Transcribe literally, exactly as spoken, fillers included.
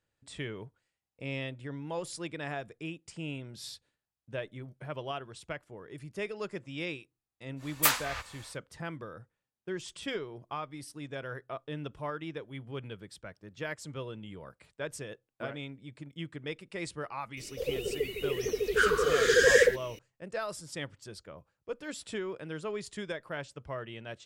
two, and you're mostly going to have eight teams that you have a lot of respect for. If you take a look at the eight, and we went back to September, there's two, obviously, that are uh, in the party that we wouldn't have expected. Jacksonville and New York. That's it. Right. I mean, you can you could make a case for, obviously, Kansas City, Philly, Cincinnati, Buffalo, and Dallas and San Francisco. But there's two, and there's always two that crash the party, and that's